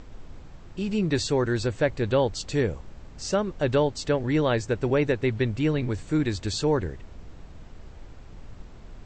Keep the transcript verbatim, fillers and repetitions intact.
Eating disorders affect adults too. Some adults don't realize that the way that they've been dealing with food is disordered.